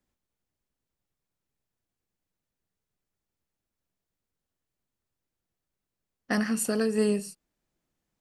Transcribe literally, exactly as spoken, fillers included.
انا حاسه لذيذ.